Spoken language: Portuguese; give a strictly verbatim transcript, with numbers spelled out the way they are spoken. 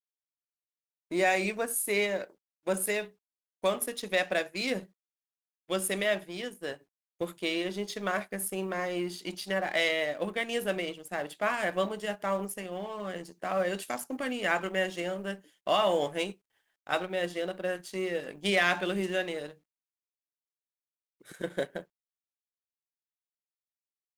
E aí você você quando você tiver para vir, você me avisa, porque aí a gente marca, assim, mais itinera eh, organiza mesmo, sabe, tipo: "Ah, vamos dia tal não sei onde e tal", aí eu te faço companhia, abro minha agenda, ó a honra, hein, abro minha agenda para te guiar pelo Rio de Janeiro.